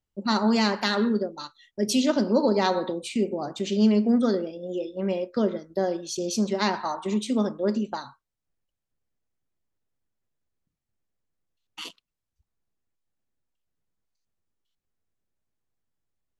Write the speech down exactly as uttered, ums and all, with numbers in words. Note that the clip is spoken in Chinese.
不怕欧亚大陆的嘛。呃，其实很多国家我都去过，就是因为工作的原因，也因为个人的一些兴趣爱好，就是去过很多地方。